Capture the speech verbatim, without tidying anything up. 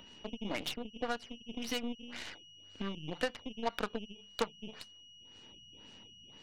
menšího ubytovacího zařízení. Bude třeba pro to